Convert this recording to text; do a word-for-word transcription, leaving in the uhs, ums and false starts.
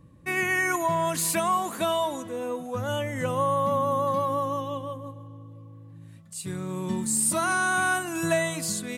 我守候的温柔，就算泪水